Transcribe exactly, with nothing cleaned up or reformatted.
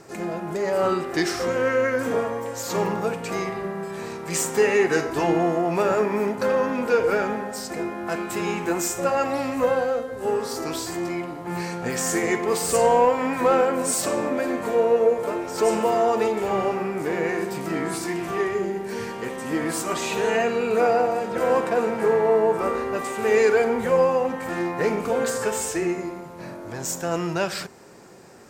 Med allt det sköna som hör till, visst är det då man kunde önska att tiden stannar och står still. Nej, se på sommaren som en gåva, som aning om ett ljus vill ge. Ett ljus vars källa jag kan lova att fler än jag en gång ska se. Men stanna